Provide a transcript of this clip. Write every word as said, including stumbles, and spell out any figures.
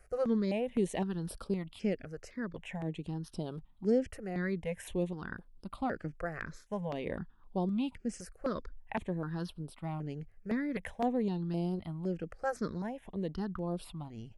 The little maid, whose evidence cleared Kit of the terrible charge against him, lived to marry Dick Swiveller, the clerk of Brass, the lawyer, while meek Missus Quilp, after her husband's drowning, married a clever young man and lived a pleasant life on the dead dwarf's money.